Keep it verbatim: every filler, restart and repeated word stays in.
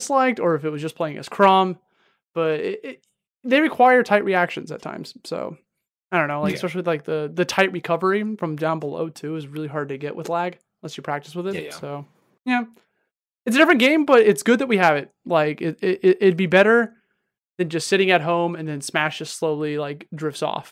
disliked, or if it was just playing as Chrom. But it, it, they require tight reactions at times. So I don't know, like yeah. especially with like the the tight recovery from down below too is really hard to get with lag unless you practice with it. Yeah, yeah. So yeah, it's a different game, but it's good that we have it. Like it, it it'd be better than just sitting at home and then Smash just slowly like drifts off.